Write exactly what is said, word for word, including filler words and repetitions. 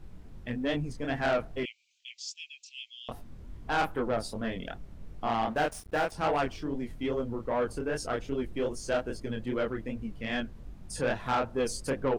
and then he's going to have a extended time off after WrestleMania. Um, that's that's how I truly feel in regards to this. I truly feel that Seth is going to do everything he can to have this to go